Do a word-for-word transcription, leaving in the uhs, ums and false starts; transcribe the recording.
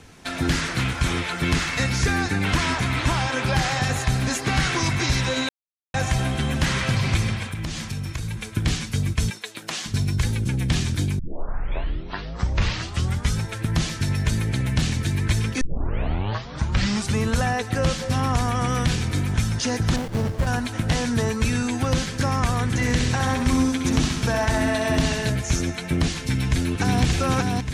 Check what we've done, and then you were gone. Did I move too fast? I thought